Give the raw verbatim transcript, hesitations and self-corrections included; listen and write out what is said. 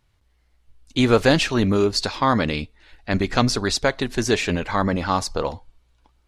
Eve eventually moves to Harmony and becomes a respected physician at Harmony Hospital.